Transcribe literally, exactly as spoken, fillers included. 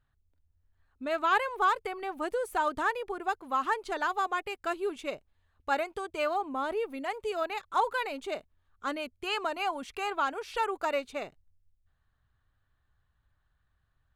મેં વારંવાર તેમને વધુ સાવધાનીપૂર્વક વાહન ચલાવવા માટે કહ્યું છે, પરંતુ તેઓ મારી વિનંતીઓને અવગણે છે અને તે મને ઉશ્કેરવાનું શરૂ કરે છે.